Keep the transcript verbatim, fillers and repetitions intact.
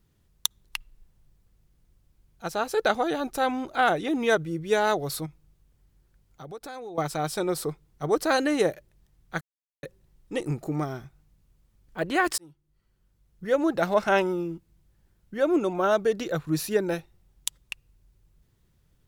Asase da hɔ yantam a yɛnnua biribiara wɔ so. Abotan wɔ asase no so. Abotan no yɛ akɛseɛ ne nkumaa. Adeɛ akye, wiem da hɔ hann. Wiem nnomaa bɛdi ahurisie nnɛ.